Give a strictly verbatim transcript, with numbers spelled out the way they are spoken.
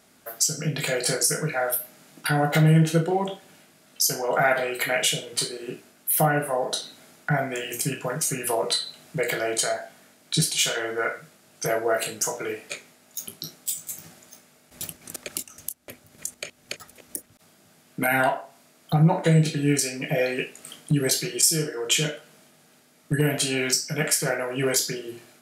some indicators that we have power coming into the board. So we'll add a connection to the five volt and the three point three volt regulator just to show that they're working properly. Now, I'm not going to be using a U S B serial chip. We're going to use an external U S B